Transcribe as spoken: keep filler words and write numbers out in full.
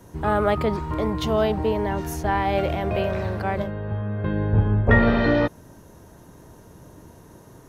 Um, I could enjoy being outside and being in the garden.